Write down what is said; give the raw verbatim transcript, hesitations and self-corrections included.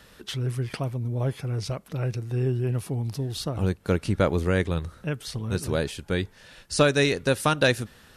Actually, every club in the Waikato has updated their uniforms also. Oh, they've got to keep up with Raglan. Absolutely. That's the way it should be. So the the fun day for